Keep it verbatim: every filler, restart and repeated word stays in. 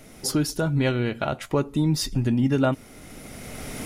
Ausrüster mehrerer Radsportteams in den Niederlanden